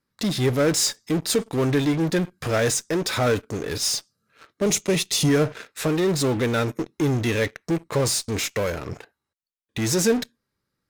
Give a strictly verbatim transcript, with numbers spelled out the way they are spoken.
die jeweils im zugrunde liegenden Preis enthalten ist. Man spricht hier von den sogenannten indirekten Kostensteuern. Diese sind